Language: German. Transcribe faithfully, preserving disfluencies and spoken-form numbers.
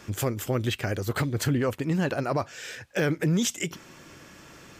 von Freundlichkeit. Also kommt natürlich auf den Inhalt an, aber ähm, nicht